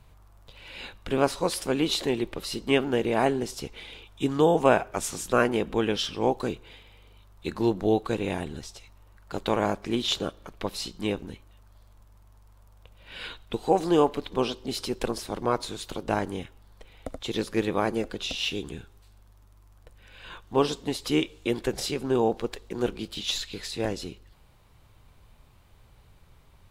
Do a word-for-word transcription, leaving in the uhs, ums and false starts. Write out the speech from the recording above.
Превосходство личной или повседневной реальности и новое осознание более широкой и глубокой реальности, которая отлична от повседневной. Духовный опыт может нести трансформацию страдания через горевание к очищению. Может нести интенсивный опыт энергетических связей.